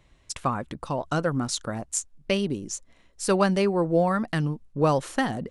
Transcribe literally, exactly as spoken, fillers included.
five to call other muskrats babies. So when they were warm and well fed,